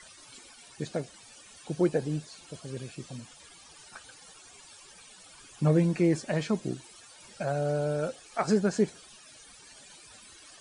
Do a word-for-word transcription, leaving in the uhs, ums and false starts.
Když tak kupujte víc, to se vyřeší tomu. Novinky z e-shopu. E, asi jste si